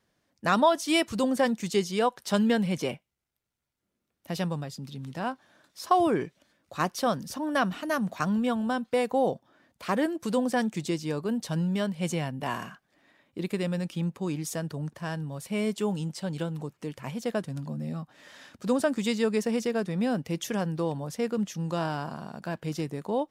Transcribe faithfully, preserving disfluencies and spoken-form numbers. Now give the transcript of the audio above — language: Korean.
나머지의 부동산 규제 지역 전면 해제. 다시 한번 말씀드립니다. 서울, 과천, 성남, 하남, 광명만 빼고 다른 부동산 규제 지역은 전면 해제한다. 이렇게 되면은 김포, 일산, 동탄, 뭐 세종, 인천 이런 곳들 다 해제가 되는 거네요. 부동산 규제 지역에서 해제가 되면 대출 한도, 뭐 세금 중과가 배제되고